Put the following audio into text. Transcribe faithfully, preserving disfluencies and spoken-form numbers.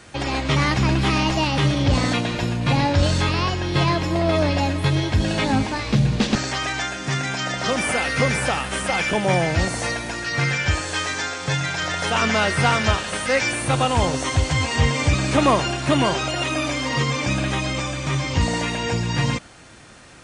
Comme ça, ça commence. Zama, zama, c'est que ça balance. Come on, come on.